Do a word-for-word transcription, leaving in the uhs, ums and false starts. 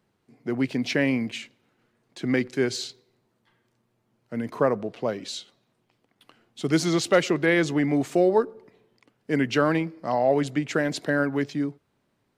that we can change to make this an incredible place. So this is a special day as we move forward in a journey. I'll always be transparent with you.